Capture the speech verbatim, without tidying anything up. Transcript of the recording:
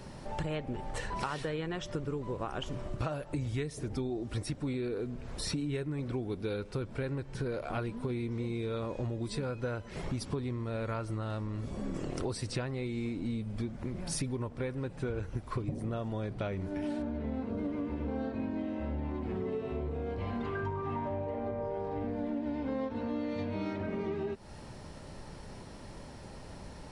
predmet, a da je nešto drugo važno. Pa jeste, tu u principu je jedno i drugo, da to je predmet, ali koji mi omogućava da ispoljim razna osjećanja i, i sigurno predmet koji zna moje tajne.